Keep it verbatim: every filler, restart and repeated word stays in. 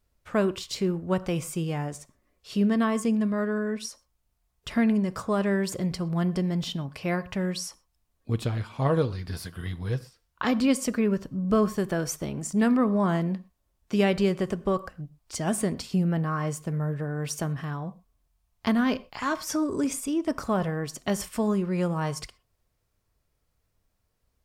approach to what they see as humanizing the murderers, turning the Clutters into one-dimensional characters. Which I heartily disagree with. I disagree with both of those things. Number one, the idea that the book doesn't humanize the murderers somehow. And I absolutely see the Clutters as fully realized.